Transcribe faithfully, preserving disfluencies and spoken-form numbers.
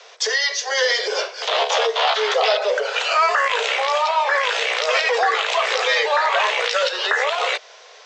Teach me. Take me back up. Oh,